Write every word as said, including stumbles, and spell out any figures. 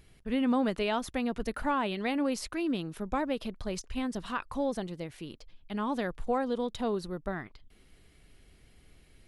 But in a moment they all sprang up with a cry and ran away screaming, for Barbaik had placed pans of hot coals under their feet, and all their poor little toes were burnt.